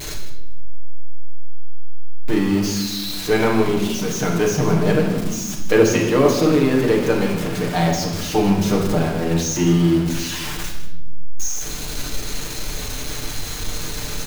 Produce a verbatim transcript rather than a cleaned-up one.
Sí, suena muy interesante de esa manera. Pero sí, yo solo iría directamente a eso, punto, para ver si